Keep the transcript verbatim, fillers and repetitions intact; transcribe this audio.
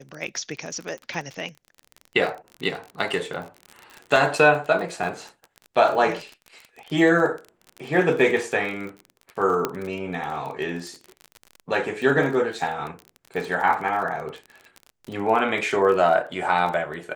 breaks because of it, kind of thing. Yeah, yeah, I get you. That uh, that makes sense. But like here, here the biggest thing for me now is like if you're gonna go to town because you're half an hour out, you want to make sure that you have everything.